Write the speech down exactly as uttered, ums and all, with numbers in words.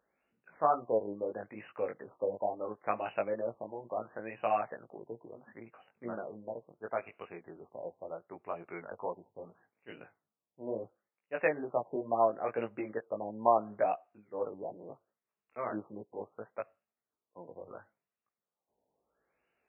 Santorinoiden Discordista, joka on ollut samassa veneessä mun kanssa, niin saa sen kuitenkin aina viikossa. Minä ymmärsin. Jotakin positiivista on saada tuplahypyn ekosysteemissä. Kyllä. Niin. Ja sen lisäksi mä oon alkanut vinkettämään Mandaloriania Disney Plusesta. Onko hyvä?